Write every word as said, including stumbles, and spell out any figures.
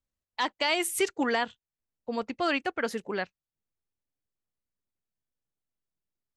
Acá es circular, como tipo Dorito, pero circular.